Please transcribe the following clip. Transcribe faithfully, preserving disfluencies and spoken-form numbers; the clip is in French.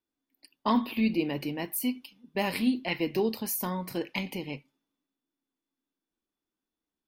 En plus des mathématiques, Barry avait d'autres centres intérêts.